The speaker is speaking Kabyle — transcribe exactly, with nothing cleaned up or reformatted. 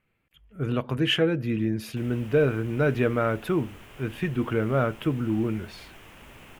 D leqdic ara d-yilin s lmendad n Nadia Meɛtub d tiddukla Meɛtub Lewwunès.